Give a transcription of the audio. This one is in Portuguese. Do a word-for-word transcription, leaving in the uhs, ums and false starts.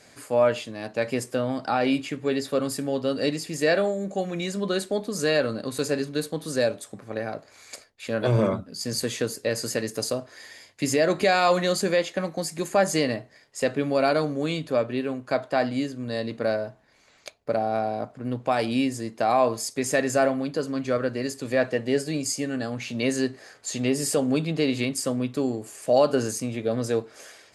forte, né? Até a questão. Aí, tipo, eles foram se moldando. Eles fizeram um comunismo dois ponto zero, né? O socialismo dois ponto zero, desculpa, eu falei errado. China Aham. é socialista só. Fizeram o que a União Soviética não conseguiu fazer, né? Se aprimoraram muito, abriram capitalismo, né, ali pra, pra, pro- no país e tal. Especializaram muito as mãos de obra deles. Tu vê até desde o ensino, né? Um chinês, os chineses são muito inteligentes, são muito fodas, assim, digamos. Eu